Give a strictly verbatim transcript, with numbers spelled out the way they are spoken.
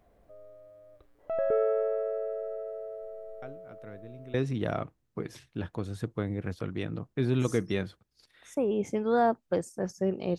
a través del inglés y ya pues las cosas se pueden ir resolviendo. Eso es lo que pienso. Sí, sin duda, pues es, en- es